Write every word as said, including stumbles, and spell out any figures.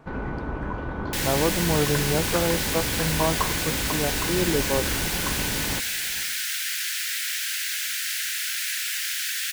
مواد مورد نیاز برای ساخت ماسک پشتیبانی لباس